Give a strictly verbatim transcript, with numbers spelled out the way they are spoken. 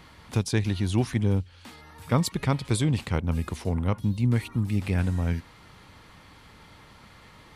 tatsächlich so viele ganz bekannte Persönlichkeiten am Mikrofon gehabt und die möchten wir gerne mal